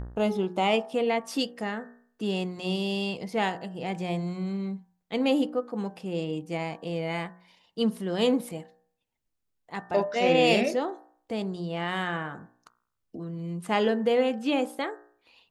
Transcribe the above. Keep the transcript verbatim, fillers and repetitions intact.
Resulta de que la chica tiene, o sea, allá en, en México como que ella era influencer. Aparte Ok. de eso, tenía un salón de belleza